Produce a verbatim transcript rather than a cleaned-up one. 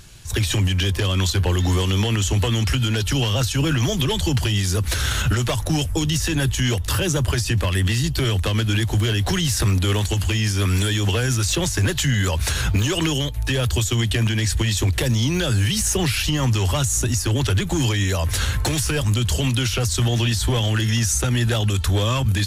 restrictions budgétaires annoncées par le gouvernement ne sont pas non plus de nature à rassurer le monde de l'entreprise. Le parcours Odyssée Nature, très apprécié par les visiteurs, permet de découvrir les coulisses de l'entreprise Neuilly-au-Brez Sciences et Nature. Niort-le-Rond, théâtre ce week-end d'une exposition canine. huit cents chiens de race y seront à découvrir. Concert de trompe de chasse ce vendredi soir en l'église Saint-Médard de Thouars. Des